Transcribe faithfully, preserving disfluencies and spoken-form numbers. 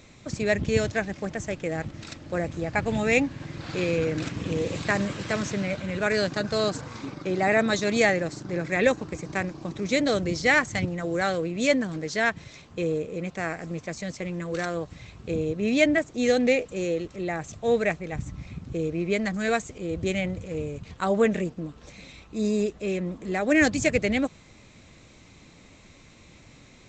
Y ver qué otras respuestas hay que dar por aquí. Acá, como ven, eh, eh, están, estamos en el, en el barrio donde están todos, eh, la gran mayoría de los, de los realojos que se están construyendo, donde ya se han inaugurado viviendas, donde ya eh, en esta administración se han inaugurado eh, viviendas y donde eh, las obras de las eh, viviendas nuevas eh, vienen eh, a buen ritmo. Y eh, la buena noticia que tenemos